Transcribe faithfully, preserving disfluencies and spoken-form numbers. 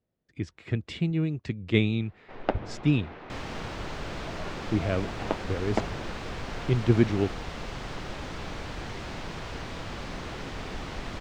is continuing to gain steam. We have various individual